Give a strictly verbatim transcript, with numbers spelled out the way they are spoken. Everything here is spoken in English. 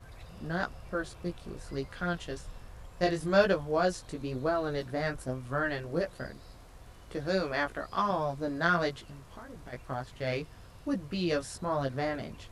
not perspicuously conscious that his motive was to be well in advance of Vernon Whitford, to whom, after all, the knowledge imparted by Crossjay would be of small advantage.